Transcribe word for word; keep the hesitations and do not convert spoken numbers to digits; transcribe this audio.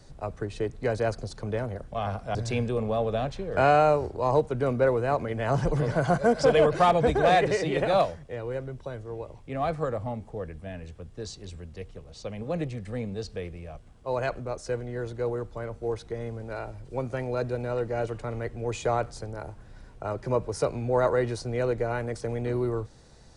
I appreciate you guys asking us to come down here. Wow. Is the team doing well without you? Or? Uh, well, I hope they're doing better without me now. So they were probably glad to see yeah. you go. Yeah, we haven't been playing very well. You know, I've heard a home court advantage, but this is ridiculous. I mean, when did you dream this baby up? Oh, it happened about seven years ago. We were playing a horse game, and uh, one thing led to another. Guys were trying to make more shots and uh, uh, come up with something more outrageous than the other guy. Next thing we knew, we were